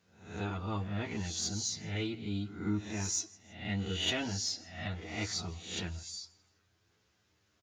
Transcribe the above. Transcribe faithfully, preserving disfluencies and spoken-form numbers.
Ferroorganisms may be grouped as endogenous and exogenous.